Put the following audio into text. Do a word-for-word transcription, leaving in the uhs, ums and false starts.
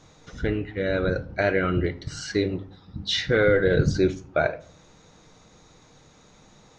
Faint gravel around it seemed charred as if by